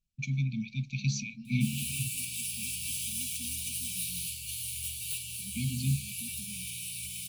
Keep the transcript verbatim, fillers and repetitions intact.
شوف انت محتاج تخس قد ايه. بيجي